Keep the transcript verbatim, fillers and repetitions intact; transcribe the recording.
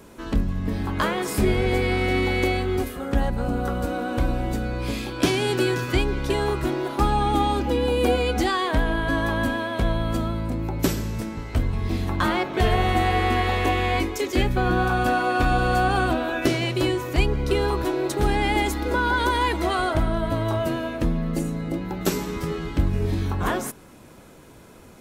I'll sing forever. If you think you can hold me down, I beg to differ. If you think you can twist my words, I'll